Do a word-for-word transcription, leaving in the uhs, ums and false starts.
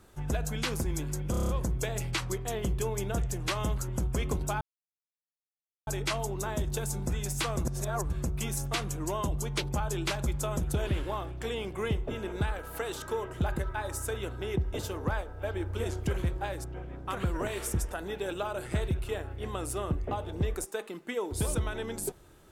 like we losing it. No, babe, we ain't doing nothing wrong. We can party all night just in this song. Zero kiss on the wrong. We can party like we turn twenty-one. Clean green in the night, fresh coat like an ice. Say you need, it's your right, baby. Please drink the ice. I'm a racist, I need a lot of headache here in my zone. All the niggas taking pills. This is my name in the